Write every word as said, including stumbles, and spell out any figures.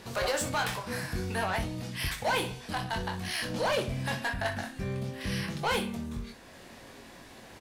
Пойдешь в банку? Давай. Ой! Ой! Ой!